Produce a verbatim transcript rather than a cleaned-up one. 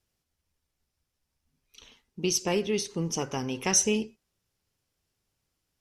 Bizpahiru hizkuntzatan ikasi